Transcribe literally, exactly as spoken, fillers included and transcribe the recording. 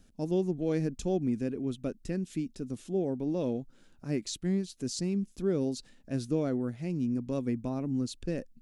Although the boy had told me that it was but ten feet to the floor below, I experienced the same thrills as though I were hanging above a bottomless pit.